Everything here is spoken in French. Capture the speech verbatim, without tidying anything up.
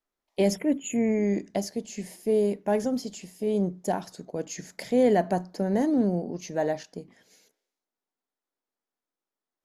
Et est-ce que tu, est-ce que tu fais, par exemple, si tu fais une tarte ou quoi, tu crées la pâte toi-même ou, ou tu vas l'acheter?